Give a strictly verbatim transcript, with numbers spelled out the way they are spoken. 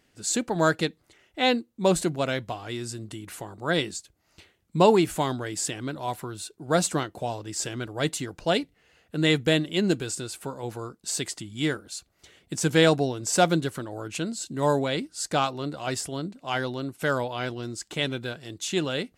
the supermarket, and most of what I buy is indeed farm-raised. Mowi farm-raised salmon offers restaurant-quality salmon right to your plate, and they have been in the business for over sixty years. It's available in seven different origins: Norway, Scotland, Iceland, Ireland, Faroe Islands, Canada, and Chile.